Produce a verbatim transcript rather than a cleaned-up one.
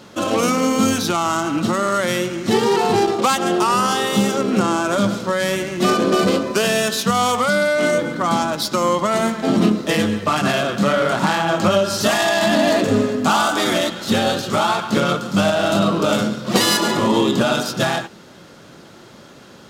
Blues on parade, but I am not afraid. This rover crossed over. If I never have a cent, I'll be rich as Rockefeller. Gold dust at